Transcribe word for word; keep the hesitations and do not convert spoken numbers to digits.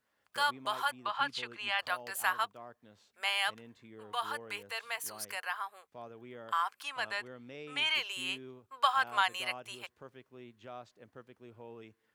का बहुत बहुत शुक्रिया डॉक्टर साहब। मैं अब बहुत बेहतर महसूस कर रहा हूँ। आपकी मदद मेरे लिए बहुत मायने रखती है।